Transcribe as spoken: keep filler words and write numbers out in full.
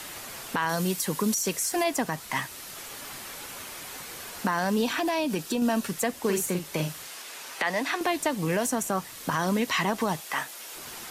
마음이 조금씩 순해져 갔다. 마음이 하나의 느낌만 붙잡고 있을 때 나는 한 발짝 물러서서 마음을 바라보았다.